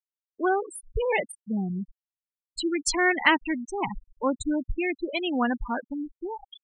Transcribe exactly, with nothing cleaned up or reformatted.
Will spirits, then, to return after death, or to appear to any one apart from the flesh?